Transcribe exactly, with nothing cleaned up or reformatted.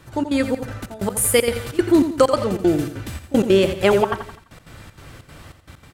comigo, com você e com todo mundo. Comer é um ato